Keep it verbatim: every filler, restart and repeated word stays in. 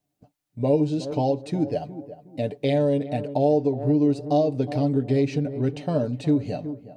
Moses called to them, and Aaron and all the rulers of the congregation returned to him.